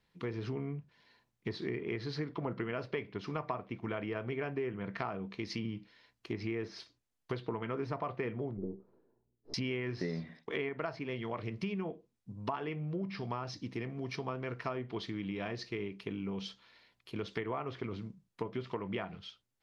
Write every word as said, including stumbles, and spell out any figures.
Pues es un, es, eh, ese es el- como el primer aspecto, es una particularidad muy grande del mercado, que sí, que sí es, pues por lo menos de esa parte del mundo, si Sí, es eh, brasileño o argentino, vale mucho más y tiene mucho más mercado y posibilidades que, que los, que los peruanos, que los propios colombianos.